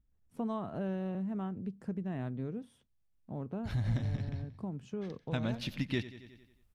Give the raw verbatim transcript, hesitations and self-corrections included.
Sana e, hemen bir kabin ayarlıyoruz. Orada e, komşu Hemen olarak çiftlik geç.